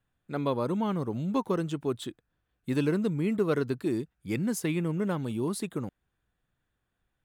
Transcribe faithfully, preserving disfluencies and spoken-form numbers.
நம்ம வருமானம் ரொம்ப குறைஞ்சு போச்சு, இதுல இருந்து மீண்டு வர்றதுக்கு என்ன செய்யணும்னு நாம யோசிக்கணும்.